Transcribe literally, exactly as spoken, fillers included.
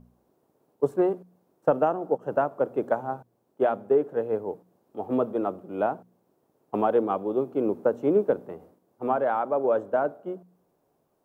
उसने सरदारों को खिताब करके कहा कि आप देख रहे हो मोहम्मद बिन अब्दुल्ला हमारे माबूदों की नुक्ताचीनी करते हैं, हमारे आबा व अजदाद की